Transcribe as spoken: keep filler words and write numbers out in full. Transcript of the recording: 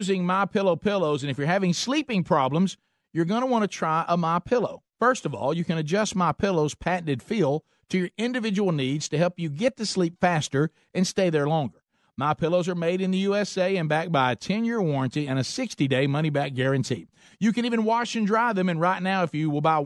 using MyPillow pillows, and if you're having sleeping problems, you're going to want to try a MyPillow. First of all, you can adjust MyPillow's patented feel to your individual needs to help you get to sleep faster and stay there longer. MyPillows are made in the U S A and backed by a ten-year warranty and a sixty-day money-back guarantee. You can even wash and dry them, and right now, if you will buy